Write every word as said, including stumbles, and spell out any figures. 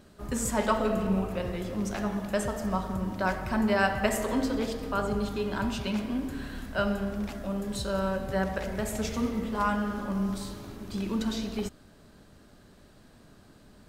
ist es halt doch irgendwie notwendig, um es einfach noch besser zu machen. Da kann der beste Unterricht quasi nicht gegen anstinken ähm, und äh, der beste Stundenplan und die unterschiedlichsten